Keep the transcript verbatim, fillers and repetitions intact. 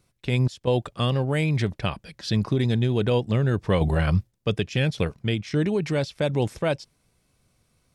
King spoke on a range of topics, including a new adult learner program, but the chancellor made sure to address federal threats